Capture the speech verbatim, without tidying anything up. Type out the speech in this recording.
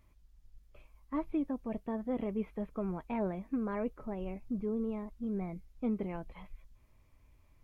Ha sido portada de revistas como Elle, Marie Claire, Dunia y Men, entre otras.